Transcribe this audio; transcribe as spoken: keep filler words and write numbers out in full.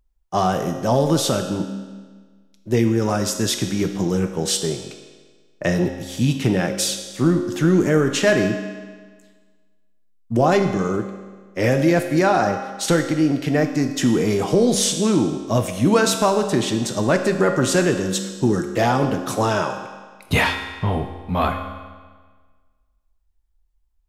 Uh, all of a sudden, they realize this could be a political sting. And he connects through, through Ericetti, Weinberg, and the F B I start getting connected to a whole slew of U S politicians, elected representatives who are down to clown. Yeah. Oh, my.